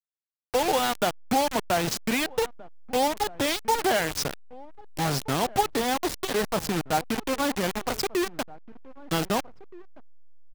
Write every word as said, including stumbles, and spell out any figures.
ou anda como está escrito, ou não tem conversa. Nós não podemos querer facilitar aquilo que o Evangelho não facilita. Nós não